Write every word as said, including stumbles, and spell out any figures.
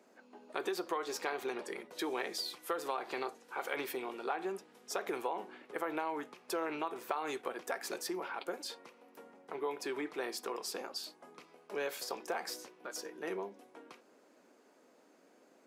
Now this approach is kind of limiting in two ways. First of all, I cannot have anything on the legend. Second of all, if I now return not a value but a text, let's see what happens. I'm going to replace total sales with some text, let's say label.